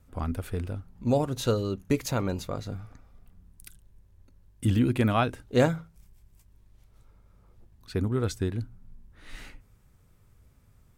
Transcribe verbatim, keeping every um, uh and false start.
på andre felter. Hvor har du taget big time ansvar så? I livet generelt? Ja. Så nu bliver der stille.